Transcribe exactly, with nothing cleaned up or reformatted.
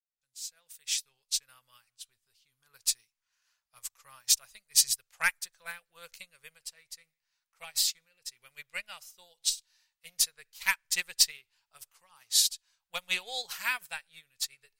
and selfish thoughts in our minds with the humility of Christ. I think this is the practical outworking of imitating Christ's humility. When we bring our thoughts into the captivity of Christ, when we all have that unity, that